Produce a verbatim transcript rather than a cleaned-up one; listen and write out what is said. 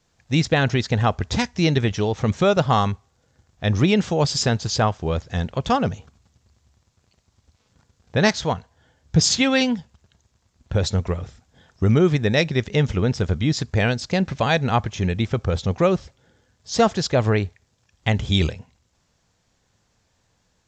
These boundaries can help protect the individual from further harm and reinforce a sense of self-worth and autonomy. The next one, pursuing personal growth. Removing the negative influence of abusive parents can provide an opportunity for personal growth, self-discovery, and healing.